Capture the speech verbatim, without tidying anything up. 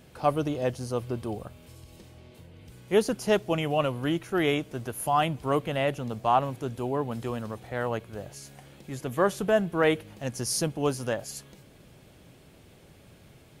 cover the edges of the door. Here's a tip when you want to recreate the defined broken edge on the bottom of the door when doing a repair like this. Use the VersaBend brake, and it's as simple as this.